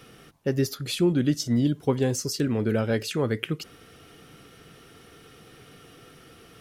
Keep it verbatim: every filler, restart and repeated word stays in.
La destruction de l'éthynyle provient essentiellement de la réaction avec l'oxygène.